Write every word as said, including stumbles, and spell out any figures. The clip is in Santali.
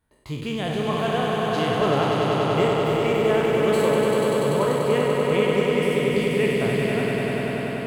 ᱴᱷᱤᱠᱤᱧ ᱟᱸᱡᱚᱢ ᱟᱠᱟᱫᱟ ᱡᱮ ᱦᱚᱞᱟ ᱰᱮᱞ ᱫᱷᱤᱨᱤ ᱨᱮᱭᱟᱜ ᱞᱚᱥᱚᱫ ᱢᱚᱬᱮ ᱜᱮᱞ ᱯᱮ ᱰᱤᱜᱨᱤ ᱥᱮᱱᱴᱤᱜᱨᱮᱰ ᱛᱟᱦᱮᱸ ᱠᱟᱱᱟ?